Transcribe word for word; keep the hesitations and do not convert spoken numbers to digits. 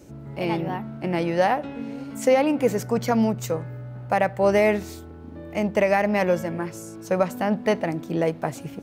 En, en ayudar. En ayudar. Uh-huh. Soy alguien que se escucha mucho para poder entregarme a los demás. Soy bastante tranquila y pacífica.